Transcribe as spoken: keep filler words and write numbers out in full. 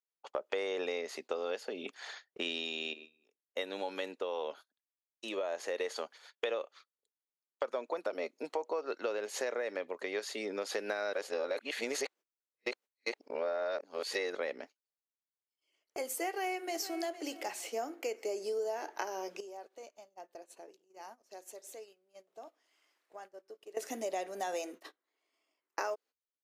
los papeles y todo eso, y, y en un momento iba a hacer eso. Pero, perdón, cuéntame un poco lo del C R M, porque yo sí no sé nada de eso. Aquí dice C R M. El C R M es una aplicación que te ayuda a guiarte en la trazabilidad, o sea, hacer seguimiento cuando tú quieres generar una venta. Ahora,